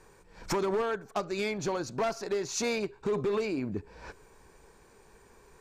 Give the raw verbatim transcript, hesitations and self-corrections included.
For the word of the angel is, blessed is she who believed,